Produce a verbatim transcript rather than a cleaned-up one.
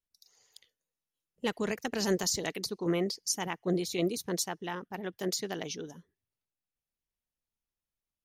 La correcta presentació d'aquests documents serà condició indispensable per a l'obtenció de l'ajuda.